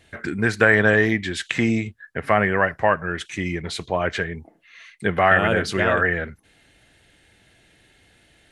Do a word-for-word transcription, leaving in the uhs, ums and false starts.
in this day and age is key, and finding the right partner is key in the supply chain environment as we are in.